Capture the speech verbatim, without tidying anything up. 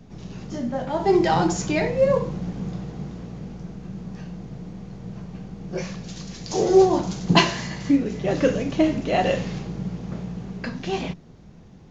Did the oven dog scare you? Oh! Yeah, because I can't get it. Go get it.